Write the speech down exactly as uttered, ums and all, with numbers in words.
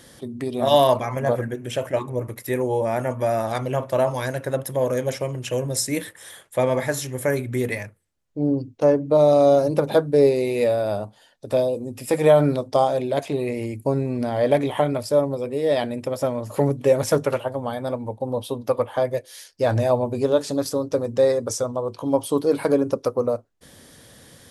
كبير يعني. اه بعملها في ب- البيت بشكل اكبر بكتير، وانا بعملها بطريقه معينه كده بتبقى قريبه شويه من شاورما السيخ، فما بحسش بفرق كبير يعني. مم. طيب آه، انت بتحب آه، بت- تفتكر يعني ان الطع- الاكل يكون علاج للحاله النفسيه والمزاجيه؟ يعني انت مثلا لما تكون متضايق مثلا بتاكل حاجه معينه، لما بتكون مبسوط بتاكل حاجه يعني، او ما بيجيلكش نفس وانت متضايق، بس لما بتكون مبسوط ايه الحاجه اللي انت بتاكلها؟